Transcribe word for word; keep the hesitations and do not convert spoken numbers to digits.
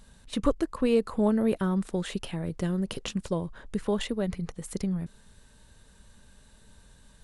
She put the queer cornery armful she carried down on the kitchen floor before she went into the sitting room.